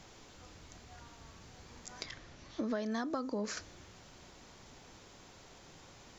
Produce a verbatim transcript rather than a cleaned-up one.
война богов